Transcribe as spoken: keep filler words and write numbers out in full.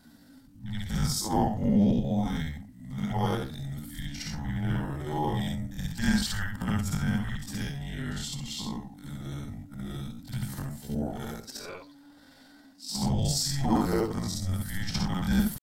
If this all only inviting in the future, we never know. I mean, it gets reprinted every ten years or so in a, in a different format. So we'll see what happens in the future. But if